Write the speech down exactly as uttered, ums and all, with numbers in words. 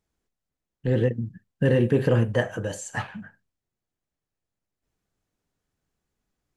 غير غير اللي بيكره الدقة بس.